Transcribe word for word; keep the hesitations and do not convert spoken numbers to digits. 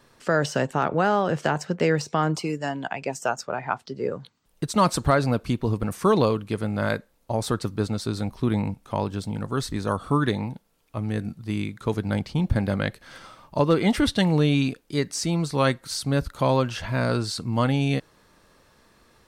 first. So I thought, well, if that's what they respond to, then I guess that's what I have to do. It's not surprising that people have been furloughed, given that all sorts of businesses, including colleges and universities, are hurting amid the COVID nineteen pandemic. Although, interestingly, it seems like Smith College has money.